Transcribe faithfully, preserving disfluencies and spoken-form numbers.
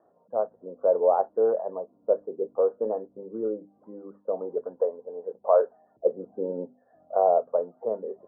such an incredible actor and like such a good person, and can really do so many different things. I mean, his part, as you've seen, uh, playing Tim, is